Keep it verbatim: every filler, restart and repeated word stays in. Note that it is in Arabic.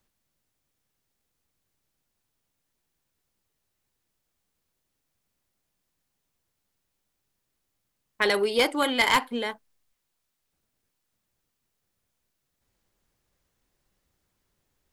حلويات ولا أكلة؟